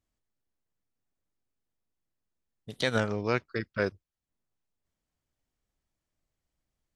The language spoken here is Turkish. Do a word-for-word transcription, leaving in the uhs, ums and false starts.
Genel olarak kayıp.